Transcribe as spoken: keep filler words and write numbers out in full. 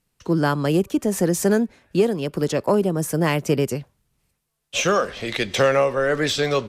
kullanma yetki tasarısının yarın yapılacak oylamasını erteledi. Sure, he could turn over every single